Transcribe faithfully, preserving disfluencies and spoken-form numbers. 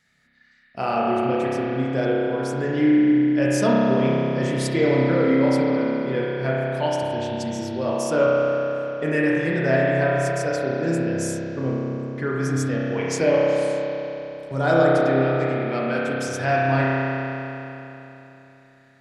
Uh, there's metrics underneath that, of course. And then you, at some point, as you scale and grow, you also want to, you know, have cost efficiencies as well. So, and then at the end of that, you have a successful business from a pure business standpoint. So what I like to do when I'm thinking about metrics is have my